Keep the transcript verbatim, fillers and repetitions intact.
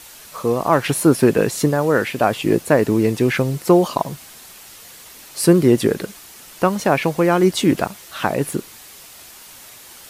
和二十四岁的西南威尔士大学在读研究生邹航。孙蝶觉得，当下生活压力巨大，孩子